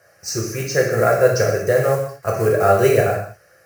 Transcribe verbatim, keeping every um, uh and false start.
Sufiĉe granda ĝardeno apud alia.